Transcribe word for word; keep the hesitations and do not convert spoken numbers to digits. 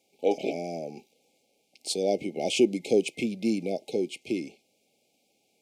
Okay. Um, so a lot of people, I should be Coach P D, not Coach P.